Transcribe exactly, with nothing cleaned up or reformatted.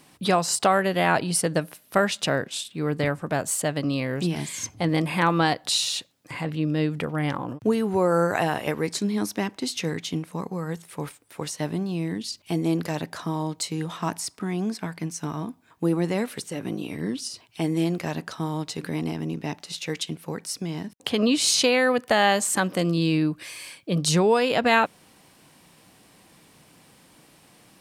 y'all started out, you said the first church, you were there for about seven years. Yes. And then how much have you moved around? We were uh, at Richland Hills Baptist Church in Fort Worth for, for seven years, and then got a call to Hot Springs, Arkansas. We were there for seven years, and then got a call to Grand Avenue Baptist Church in Fort Smith. Can you share with us something you enjoy about